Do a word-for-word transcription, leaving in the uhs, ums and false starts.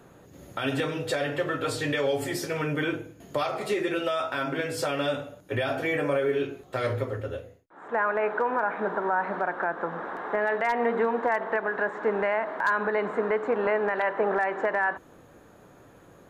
അഞ്ചം charitable ട്രസ്റ്റിന്റെ ഓഫീസിന് മുൻപിൽ പാർക്ക് ചെയ്തിരുന്ന ആംബുലൻസ് ആണ് രാത്രിയുടെ മറവിൽ തകർക്കപ്പെട്ടത്. അസ്സലാമു അലൈക്കും വറഹ്മത്തുള്ളാഹി വബറകാതുഹു. ഞങ്ങളുടെ അന്നുജൂം ചാരിറ്റബിൾ ട്രസ്റ്റിന്റെ ആംബുലൻസിന്റെ ചില്ല് ഇന്നലെ തിങ്കളാഴ്ച രാത്രി